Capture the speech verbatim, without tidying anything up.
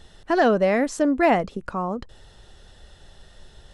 "Hello there, some bread," he called.